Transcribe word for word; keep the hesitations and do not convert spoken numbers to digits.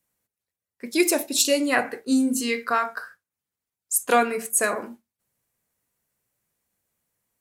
Какие у тебя впечатления от Индии как страны в целом?